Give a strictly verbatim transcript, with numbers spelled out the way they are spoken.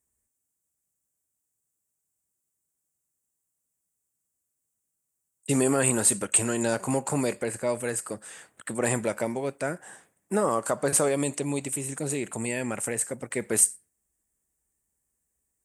Sí, me imagino, sí, porque no hay nada como comer pescado fresco. Porque, por ejemplo, acá en Bogotá, no, acá pues obviamente es muy difícil conseguir comida de mar fresca porque pues